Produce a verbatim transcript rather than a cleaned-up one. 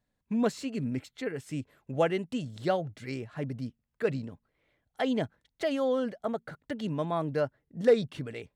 ꯃꯁꯤꯒꯤ ꯃꯤꯛꯁꯆꯔ ꯑꯁꯤ ꯋꯥꯔꯦꯟꯇꯤ ꯌꯥꯎꯗ꯭ꯔꯦ ꯍꯥꯏꯕꯗꯤ ꯀꯔꯤꯅꯣ? ꯑꯩꯅ ꯆꯌꯣꯜ ꯑꯃꯈꯛꯇꯒꯤ ꯃꯃꯥꯡꯗ ꯂꯩꯈꯤꯕꯅꯦ!